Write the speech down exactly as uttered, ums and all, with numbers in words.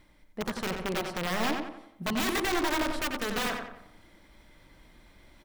בטח של הקהילה שלהם, ולי זה גם גורם לחשוב, אתה יודע,